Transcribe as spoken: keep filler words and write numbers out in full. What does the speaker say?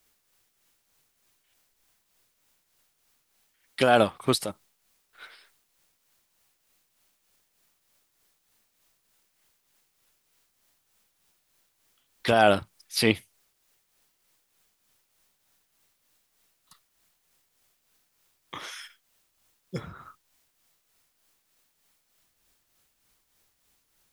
Claro, justo. Claro, sí.